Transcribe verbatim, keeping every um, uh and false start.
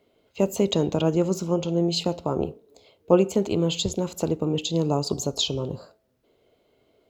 Fiat Seicento, radiowóz z włączonymi światłami. Policjant i mężczyzna w celi pomieszczenia dla osób zatrzymanych.